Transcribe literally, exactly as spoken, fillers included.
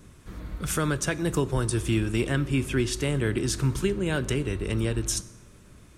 From a technical point of view, the M P three standard is completely outdated, and yet it's